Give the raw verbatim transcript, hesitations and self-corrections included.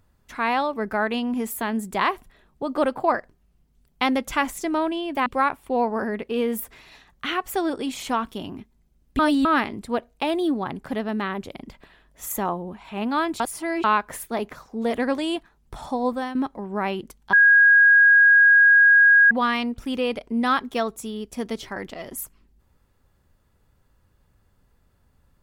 trial regarding his son's death will go to court. And the testimony that brought forward is absolutely shocking, beyond what anyone could have imagined. So hang on to your socks, like literally pull them right up. Wine pleaded not guilty to the charges.